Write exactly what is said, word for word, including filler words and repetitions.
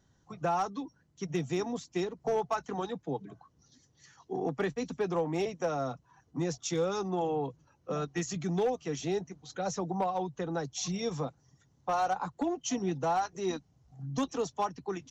cuidado que devemos ter com o patrimônio público. O, o prefeito Pedro Almeida, neste ano, uh, designou que a gente buscasse alguma alternativa para a continuidade do transporte coletivo